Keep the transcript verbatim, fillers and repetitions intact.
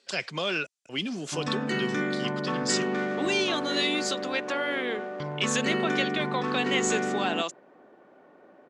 Trackmol, envoyez-nous vos photos de vous qui écoutez l'émission. Oui, on en a eu sur Twitter. Et ce n'est pas quelqu'un qu'on connaît cette fois, alors